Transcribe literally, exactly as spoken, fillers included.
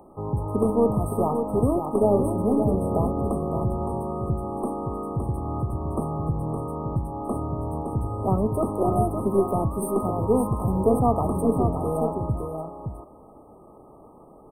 그리고 다시 앞으로 돌아오시면 됩니다. 양쪽 손의 길이가 비슷하도록 당겨서 맞춰줄게요.